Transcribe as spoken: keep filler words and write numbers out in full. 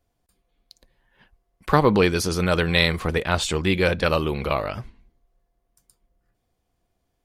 Probably this is another name for the Astroliga della Lungara.